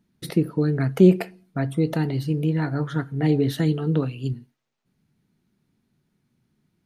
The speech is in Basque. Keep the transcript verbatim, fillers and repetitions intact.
Akustikoengatik, batzuetan ezin dira gauzak nahi bezain ondo egin.